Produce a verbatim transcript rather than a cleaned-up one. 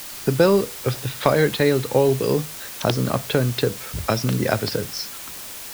The bill of the fire-tailed awlbill has an upturned tip, as in the avocets.